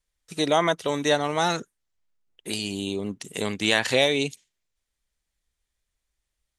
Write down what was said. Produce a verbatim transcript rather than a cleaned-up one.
kilómetros un día normal y un, un día heavy.